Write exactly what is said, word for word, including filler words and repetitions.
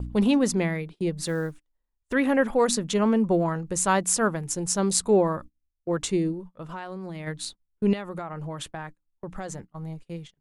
When he was married, he observed, three hundred horse of gentlemen born, besides servants, and some score or two of Highland lairds, who never got on horseback, were present on the occasion.